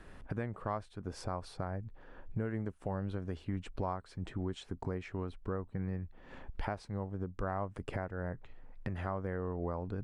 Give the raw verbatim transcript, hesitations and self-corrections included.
I then crossed to the south side, noting the forms of the huge blocks into which the glacier was broken in, passing over the brow of the cataract, and how they were welded.